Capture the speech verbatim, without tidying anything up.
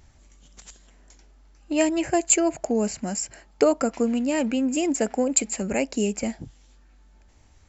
я не хочу в космос то как у меня бензин закончится в ракете